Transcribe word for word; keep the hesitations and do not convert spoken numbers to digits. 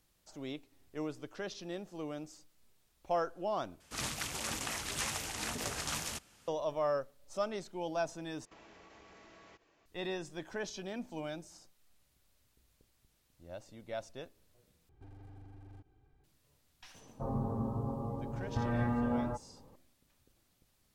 Last week, it was the Christian influence part one. Of our Sunday school lesson is, it is the Christian influence, yes, you guessed it, the Christian influence